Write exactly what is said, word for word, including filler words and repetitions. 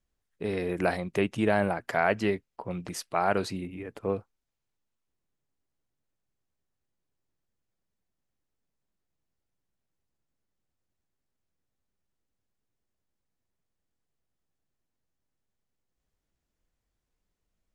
Eh, la gente ahí tirada en la calle con disparos y, y de todo.